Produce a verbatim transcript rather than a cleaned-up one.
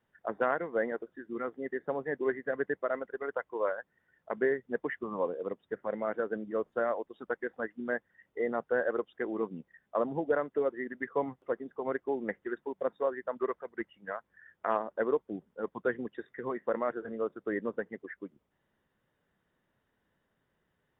A zároveň, a to chci zdůraznit, je samozřejmě důležité, aby ty parametry byly takové, aby nepoškozovaly evropské farmáře a zemědělce, a o to se také snažíme i na té evropské úrovni. Ale mohu garantovat, že kdybychom s Latinskou Amerikou nechtěli spolupracovat, že tam do roka bude Čína a Evropu, potažmo českého i farmáře a zemědělce, to jednoznačně poškodí.